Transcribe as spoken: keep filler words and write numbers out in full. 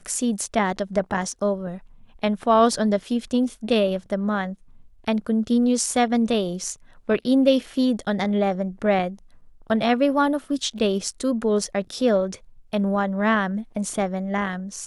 exceeds that of the Passover, and falls on the fifteenth day of the month, and continues seven days, wherein they feed on unleavened bread, on every one of which days two bulls are killed, and one ram, and seven lambs.